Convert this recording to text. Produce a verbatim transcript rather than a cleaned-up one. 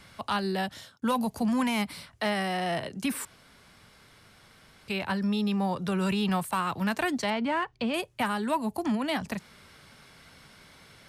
al luogo comune eh, diffuso che al minimo dolorino fa una tragedia, e al luogo comune altrettanto